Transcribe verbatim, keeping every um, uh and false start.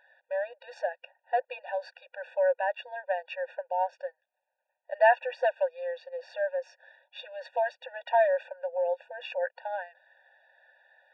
Mary Dusak had been housekeeper for a bachelor rancher from Boston, and after several years in his service, she was forced to retire from the world for a short time.